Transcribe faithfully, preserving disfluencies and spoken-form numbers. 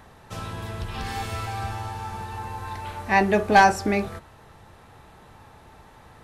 endoplasmic